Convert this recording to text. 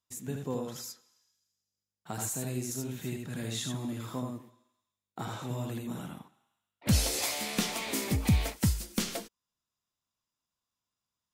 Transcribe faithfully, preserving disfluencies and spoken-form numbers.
بپرس از سر زلف پریشان خود احوال مرا.